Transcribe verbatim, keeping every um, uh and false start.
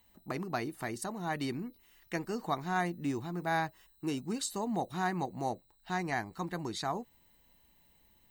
bảy mươi bảy phẩy sáu mươi hai điểm, căn cứ khoản hai điều hai mươi ba Nghị quyết số một nghìn hai trăm mười một trên hai nghìn không trăm mười sáu.